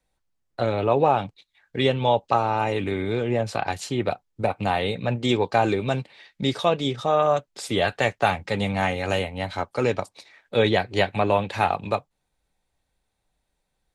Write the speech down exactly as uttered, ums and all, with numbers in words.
เอ่อระหว่างเรียนมปลายหรือเรียนสายอาชีพอะแบบไหนมันดีกว่ากันหรือมันมีข้อดีข้อเสียแตกต่างกันยังไงอะไรอย่างเงี้ยครับก็เลยแบบเอออยากอยากมาลองถามแบบ